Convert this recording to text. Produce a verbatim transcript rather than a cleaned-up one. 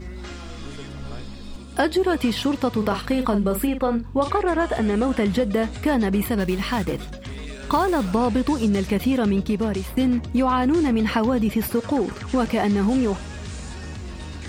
أجرت الشرطة تحقيقا بسيطا وقررت أن موت الجدة كان بسبب الحادث. قال الضابط إن الكثير من كبار السن يعانون من حوادث السقوط وكأنهم